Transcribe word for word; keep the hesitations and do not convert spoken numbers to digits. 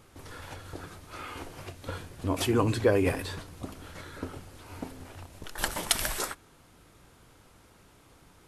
Not too long to go yet.